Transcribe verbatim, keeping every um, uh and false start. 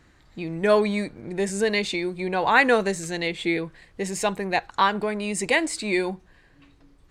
You know you this is an issue. You know I know this is an issue. This is something that I'm going to use against you.